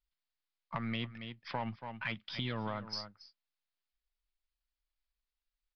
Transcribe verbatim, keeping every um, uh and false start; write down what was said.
are made from, from IKEA rugs.